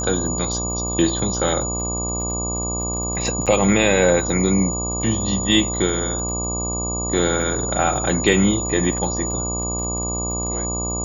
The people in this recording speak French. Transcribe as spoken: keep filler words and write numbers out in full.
dans cette situation, ça, ça me permet, ça me donne plus d'idées que, que à, à gagner qu'à dépenser, quoi.